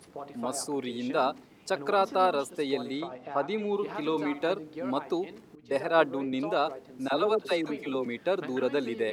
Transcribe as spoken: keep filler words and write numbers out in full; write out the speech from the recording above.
ಮಸ್ಸೂರಿಯಿಂದ ಚಕ್ರಾತಾ ರಸ್ತೆಯಲ್ಲಿ ಹದಿಮೂರು ಕಿಲೋಮೀಟರ್ ಮತ್ತು ಡೆಹ್ರಾಡೂನ್ನಿಂದ ನಲವತ್ತೈದು ಕಿಲೋಮೀಟರ್ ದೂರದಲ್ಲಿದೆ.